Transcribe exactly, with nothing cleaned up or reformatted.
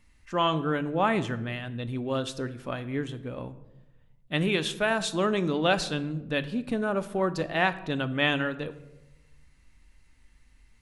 stronger and wiser man than he was thirty-five years ago, and he is fast learning the lesson that he cannot afford to act in a manner that